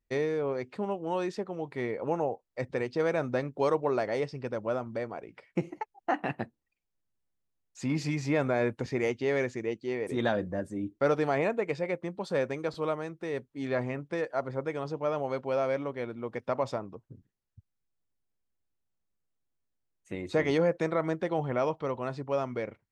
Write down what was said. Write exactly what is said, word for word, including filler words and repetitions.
Eh, es que uno, uno dice como que, bueno, estaría chévere andar en cuero por la calle sin que te puedan ver, marica. Sí, sí, sí, anda, este, sería chévere, sería Sí, chévere. la verdad, sí. Pero te imaginas de que sea que el tiempo se detenga solamente y la gente, a pesar de que no se pueda mover, pueda ver lo que, lo que está pasando. O Sí, sea, que sí. ellos estén realmente congelados, pero que aún así puedan ver.